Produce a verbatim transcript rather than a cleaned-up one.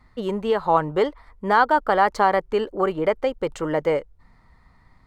இந்திய ஹார்ன்பில் நாகா கலாச்சாரத்தில் ஒரு இடத்தைப் பெற்றுள்ளது.